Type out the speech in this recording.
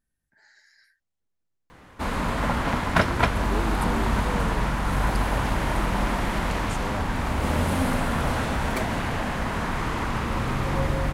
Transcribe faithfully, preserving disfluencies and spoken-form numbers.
بقول له طيب آه، ثواني.